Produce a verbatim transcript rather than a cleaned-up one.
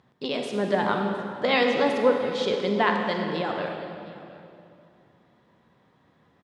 Yes, madame. There is less workmanship in that than in the other.